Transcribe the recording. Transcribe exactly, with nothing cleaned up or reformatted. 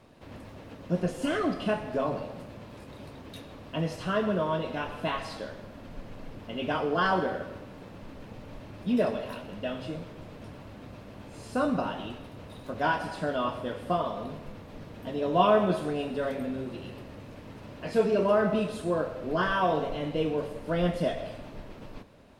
But the sound kept going. And as time went on, it got faster. And it got louder. You know what happened, don't you? Somebody forgot to turn off their phone, and the alarm was ringing during the movie. And so the alarm beeps were loud and they were frantic.